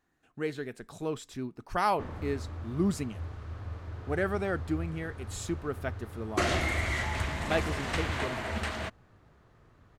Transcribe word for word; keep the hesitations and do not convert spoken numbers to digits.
Razor gets it close to. The crowd is losing it. Whatever they're doing here, it's super effective for the Lions. Michaels and Peyton getting